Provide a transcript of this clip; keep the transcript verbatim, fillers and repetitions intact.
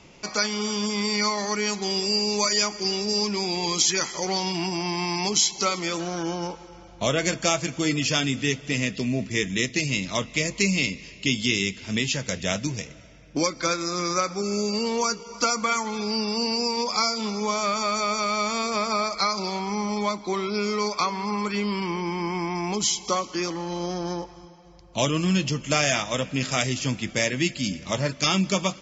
يعرضوا ويقولوا سحر مستمر. और अगर काफिर कोई निशानी देखते हैं तो मुंह फेर लेते हैं और कहते हैं कि ये एक हमेशा का जादू है. وَكَذَّبُوا وَاتَّبَعُوا أَهْوَاءَهُمْ وَكُلُّ أَمْرٍ مُسْتَقِرٌّ. और उन्होंने झुटलाया और अपनी ख्वाहिशों की पैरवी की और हर काम का वक्त